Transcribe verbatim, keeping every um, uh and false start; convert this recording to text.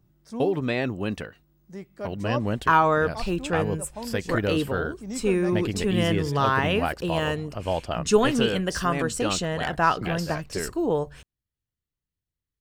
Old Man Winter. Old Man Winter. Our yes. patrons were able to tune in live and of all time. join it's me in the conversation about going back to school.